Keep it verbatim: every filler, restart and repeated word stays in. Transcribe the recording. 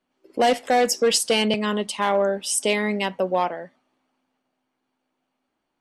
Lifeguards were standing on a tower, staring at the water.